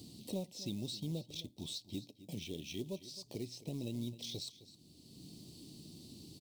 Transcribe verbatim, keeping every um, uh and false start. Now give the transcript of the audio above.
Dvakrát si musíme připustit, že život s Kristem není třesku.